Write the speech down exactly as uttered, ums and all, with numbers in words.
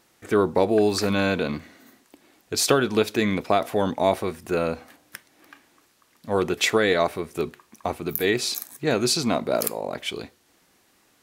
There were bubbles in it, and it started lifting the platform off of the, or the tray off of the off of the base. Yeah, this is not bad at all, actually.